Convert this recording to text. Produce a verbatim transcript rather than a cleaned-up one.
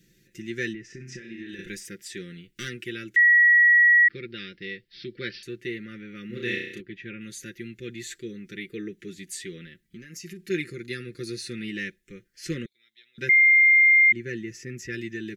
i livelli essenziali delle prestazioni. Anche l'altra, ricordate, su questo tema avevamo detto che c'erano stati un po' di scontri con l'opposizione. Innanzitutto ricordiamo cosa sono i L E P. Sono, come abbiamo detto, i livelli essenziali delle